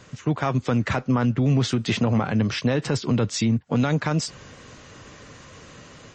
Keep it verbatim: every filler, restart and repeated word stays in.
Flughafen von Kathmandu musst du dich nochmal einem Schnelltest unterziehen und dann kannst